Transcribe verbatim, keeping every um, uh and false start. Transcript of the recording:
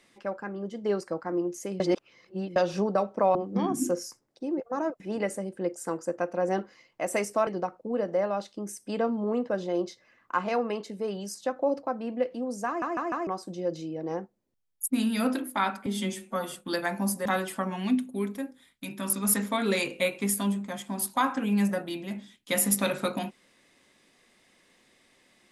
que é o caminho de Deus, que é o caminho de servir e de ajuda ao próximo. Nossa, que maravilha essa reflexão que você está trazendo. Essa história da cura dela, eu acho que inspira muito a gente a realmente ver isso de acordo com a Bíblia e usar no nosso dia a dia, né? Sim, e outro fato que a gente pode levar em consideração de forma muito curta, então se você for ler, é questão de, acho que umas quatro linhas da Bíblia, que essa história foi contada